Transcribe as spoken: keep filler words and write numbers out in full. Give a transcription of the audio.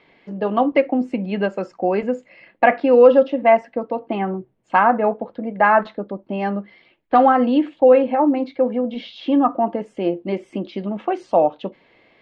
de eu não ter conseguido essas coisas, para que hoje eu tivesse o que eu tô tendo, sabe? A oportunidade que eu tô tendo. Então ali foi realmente que eu vi o destino acontecer nesse sentido, não foi sorte. Eu